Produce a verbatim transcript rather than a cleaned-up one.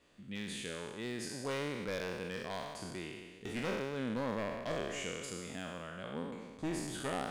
news show is way better than it ought to be. If you'd like to learn more about other shows that we have on our network, please subscribe.